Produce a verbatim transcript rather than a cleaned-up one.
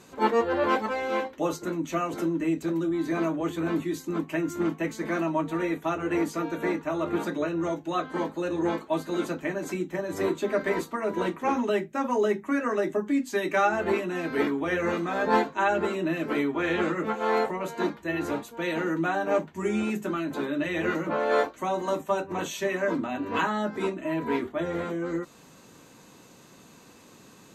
Boston, Charleston, Dayton, Louisiana, Washington, Houston, Kingston, Texarkana, Monterey, Faraday, Santa Fe, Tallapoosa, Glen Rock, Black Rock, Little Rock, Oskaloosa, Tennessee, Tennessee, Chicopee, Spirit Lake, Grand Lake, Devil Lake, Crater Lake, for Pete's sake, I've been everywhere, man, I've been everywhere, crossed the deserts bare, man, I've breathed the mountain air, travel I've had my share, man, I've been everywhere.